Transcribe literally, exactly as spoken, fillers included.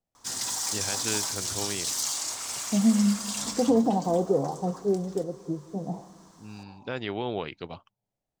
也还是很聪明。嗯，这题我想了好久啊，还是你给的提示呢？嗯，那你问我一个吧。